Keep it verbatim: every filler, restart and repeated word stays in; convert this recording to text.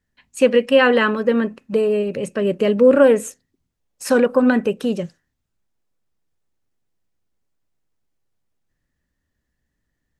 Siempre que hablamos de, man- de espagueti al burro es solo con mantequilla.